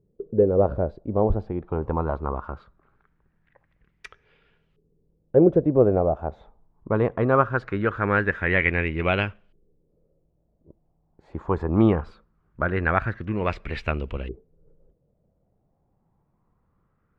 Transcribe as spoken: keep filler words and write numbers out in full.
de navajas, y vamos a seguir con el tema de las navajas. Hay muchos tipos de navajas, ¿vale? Hay navajas que yo jamás dejaría que nadie llevara si fuesen mías, ¿vale? Navajas que tú no vas prestando por ahí.